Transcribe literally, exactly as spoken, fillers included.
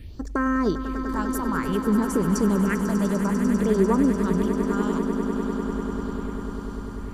ภาคใต้ครั้งสมัยคุณทักษิณชินวัตรเป็นนายกรัฐมนตรีว่ามีความผิดพลาด